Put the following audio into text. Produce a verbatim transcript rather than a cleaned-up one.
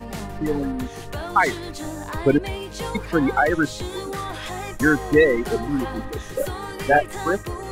feeling tired, but if you treat Irish, your day immediately gets better. That trip